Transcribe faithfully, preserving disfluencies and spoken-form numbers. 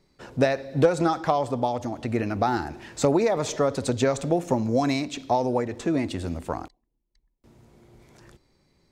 that does not cause the ball joint to get in a bind. So we have a strut that's adjustable from one inch all the way to two inches in the front.